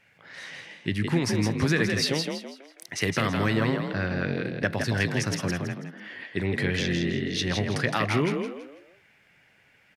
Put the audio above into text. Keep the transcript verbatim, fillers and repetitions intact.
Et du coup, on s'est posé la question s'il n'y avait pas un moyen euh, d'apporter une réponse à ce problème. Et donc, euh, j'ai, j'ai rencontré Arjo.